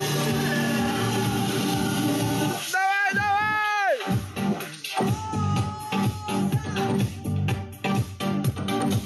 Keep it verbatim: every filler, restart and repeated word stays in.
Давай, давай!